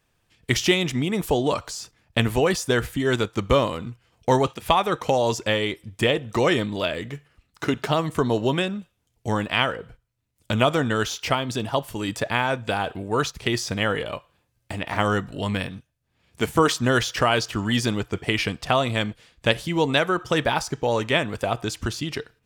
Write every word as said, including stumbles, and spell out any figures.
exchange meaningful looks, and voice their fear that the bone, or what the father calls a dead goyim leg, could come from a woman or an Arab. Another nurse chimes in helpfully to add that worst-case scenario, an Arab woman. The first nurse tries to reason with the patient, telling him that he will never play basketball again without this procedure.